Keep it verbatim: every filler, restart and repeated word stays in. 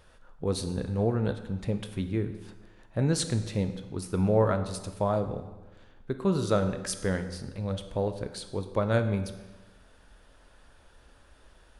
was an inordinate contempt for youth, and this contempt was the more unjustifiable because his own experience in English politics was by no means